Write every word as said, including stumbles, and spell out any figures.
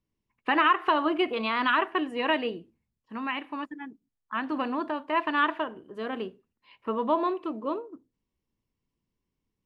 فانا عارفه وجهه، يعني انا عارفه الزياره ليه، عشان هم عرفوا مثلا عنده بنوته وبتاع، فانا عارفه الزياره ليه. فبابا ومامته جم.